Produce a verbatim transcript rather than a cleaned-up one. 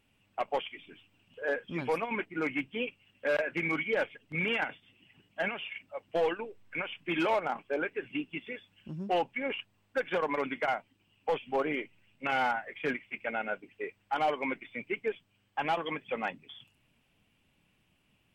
απόσχησης. Ε, συμφωνώ με τη λογική ε, δημιουργίας μιας, ενός πόλου, ενός πυλώνα, αν θέλετε, διοίκησης, mm-hmm. ο οποίος δεν ξέρω μελλοντικά πώς μπορεί να εξελιχθεί και να αναδειχθεί. Ανάλογα με τις συνθήκες, ανάλογα με τις ανάγκες.